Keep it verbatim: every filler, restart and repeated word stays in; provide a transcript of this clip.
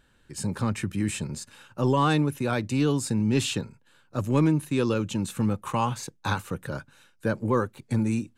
and contributions align with the ideals and mission of women theologians from across Africa that work in the